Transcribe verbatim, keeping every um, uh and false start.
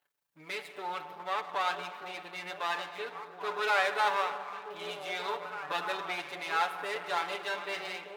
मैं स्टोर थमां पानी खरीदने दे बारे च घबराए दा हा की जे ओह् बदल बेचने आस्तै जाने जांदे हे।